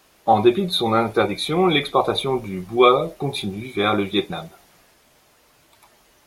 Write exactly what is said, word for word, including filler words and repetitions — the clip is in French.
En dépit de son interdiction, l'exportation du bois continue vers le Viêt Nam.